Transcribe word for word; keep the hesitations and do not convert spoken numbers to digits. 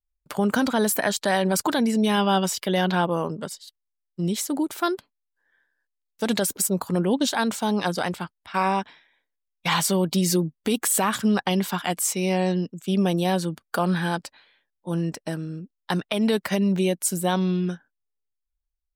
Pro- und Kontraliste erstellen, was gut an diesem Jahr war, was ich gelernt habe und was ich nicht so gut fand. Ich würde das ein bisschen chronologisch anfangen, also einfach ein paar, ja, so die so big Sachen einfach erzählen, wie mein Jahr so begonnen hat. Und ähm, am Ende können wir zusammen